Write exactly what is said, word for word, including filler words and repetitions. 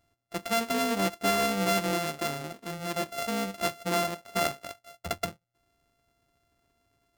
The company was nine million ago and had a team of five clerks.